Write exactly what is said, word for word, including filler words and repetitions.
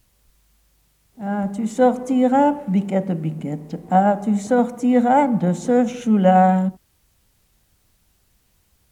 Ah, tu sortiras, biquette, biquette, ah, tu sortiras de ce chou-là.